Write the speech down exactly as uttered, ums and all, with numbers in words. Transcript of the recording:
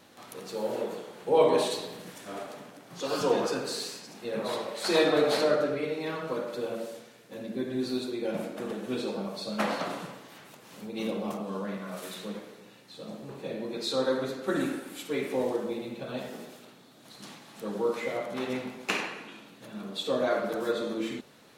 It's all of August. Summer's over. It's, it's, yeah, it's a sad way to start the meeting out, but uh, and the good news is we got a little drizzle outside. And we need a lot more rain, obviously. So, okay, we'll get started. It was a pretty straightforward meeting tonight. It's a workshop meeting. And we'll start out with the resolution.